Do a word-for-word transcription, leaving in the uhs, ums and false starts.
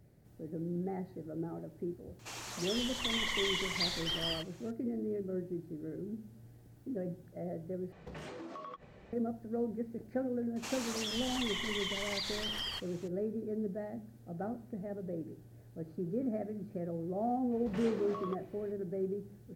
with a massive amount of people. One of the funny things that happened while I was working in the emergency room, you know, uh, there was came up the road just a chuggling and chuggling along as we got out there. There was a lady in the back about to have a baby. But she did have it, and she had a long old boob, and that poor little baby was